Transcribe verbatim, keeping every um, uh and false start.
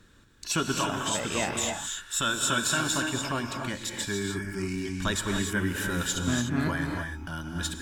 So the dogs, the dogs. Yeah, yeah. So, so it sounds like you're trying to get to the place where you very first met mm-hmm. Gwen and Mister